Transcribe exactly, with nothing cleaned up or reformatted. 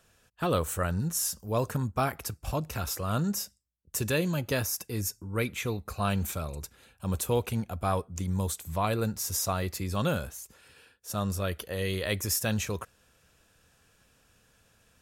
Hello friends, welcome back to Podcast Land. Today my guest is Rachel Kleinfeld and we're talking about the most violent societies on Earth. Sounds like a existential...